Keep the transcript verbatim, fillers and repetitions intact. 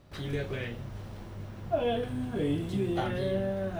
พี่เลือกเลยกินตามพี่